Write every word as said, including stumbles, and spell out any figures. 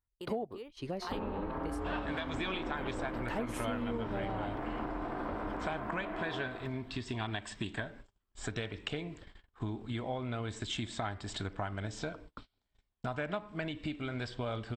東部東ですね。And that was the only time we sat in the front row, I remember very well. So I have great pleasure in introducing our next speaker, Sir David King, who you all know is the chief scientist to the Prime Minister. Now, there are not many people in this world who